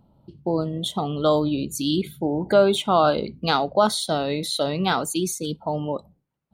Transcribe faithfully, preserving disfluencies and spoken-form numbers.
伴松露魚子苦居菜牛骨水水牛芝士泡沫